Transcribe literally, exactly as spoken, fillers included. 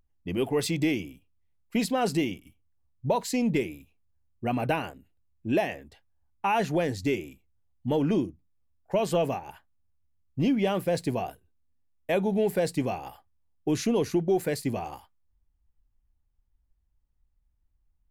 Democracy Day, Christmas Day, Boxing Day, Ramadan, Lent, Ash Wednesday, Maulud, Crossover, New Yam Festival, Egungun Festival, Osun Osogbo Festival.